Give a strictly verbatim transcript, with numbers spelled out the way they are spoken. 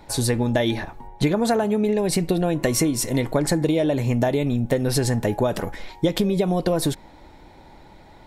su segunda hija. Llegamos al año mil novecientos noventa y seis, en el cual saldría la legendaria Nintendo sesenta y cuatro, y aquí Miyamoto a sus